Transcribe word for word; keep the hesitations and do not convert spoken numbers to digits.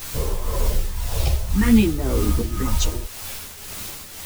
Many know the principle.